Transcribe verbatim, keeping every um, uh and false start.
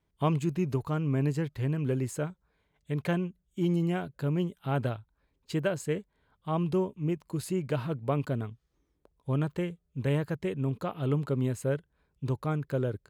ᱟᱢ ᱡᱩᱫᱤ ᱫᱳᱠᱟᱱ ᱢᱚᱱᱮᱡᱟᱨ ᱴᱷᱮᱱᱮᱢ ᱞᱟᱹᱞᱤᱥᱟ, ᱮᱱᱠᱷᱟᱱ ᱤᱧ ᱤᱧᱟᱹᱜ ᱠᱟᱹᱢᱤᱧ ᱟᱫᱼᱟ ᱪᱮᱫᱟᱜ ᱥᱮ ᱟᱢ ᱫᱚ ᱢᱤᱫᱠᱩᱥᱤ ᱜᱟᱦᱟᱠ ᱵᱟᱝ ᱠᱟᱱᱟᱢ ᱾ ᱚᱱᱟᱛᱮ ᱫᱟᱭᱟ ᱠᱟᱛᱮ ᱱᱚᱝᱠᱟ ᱟᱞᱚᱢ ᱠᱟᱹᱢᱤᱭᱟ, ᱥᱟᱨ ᱾ (ᱫᱳᱠᱟᱱ ᱠᱞᱟᱨᱠ)